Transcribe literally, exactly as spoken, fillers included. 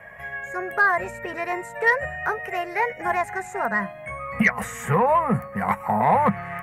Som bare spiller en stund om kvelden når jeg skal sove. Jaså, jaha.